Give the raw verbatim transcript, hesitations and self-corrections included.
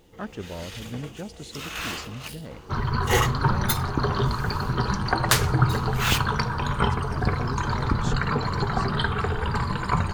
Archibald had been a justice of the peace in his day.